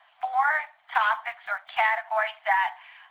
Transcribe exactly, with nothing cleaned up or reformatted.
four topics or categories that